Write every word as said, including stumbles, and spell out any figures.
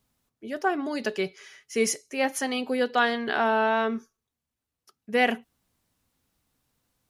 jotain muitakin. Siis, tiedätkö, niin kuin jotain ää, verkkoja.